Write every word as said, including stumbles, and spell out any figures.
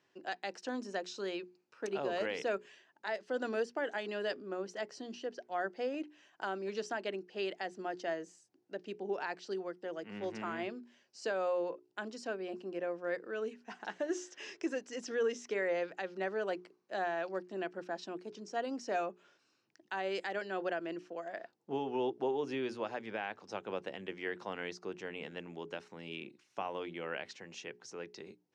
Uh, externs is actually pretty oh, good. Great. So I, for the most part, I know that most externships are paid. Um, you're just not getting paid as much as the people who actually work there like mm-hmm. full time. So I'm just hoping I can get over it really fast because it's it's really scary. I've I've never like uh, worked in a professional kitchen setting, so I, I don't know what I'm in for. Well, we'll, what we'll do is we'll have you back. We'll talk about the end of your culinary school journey, and then we'll definitely follow your externship because I like to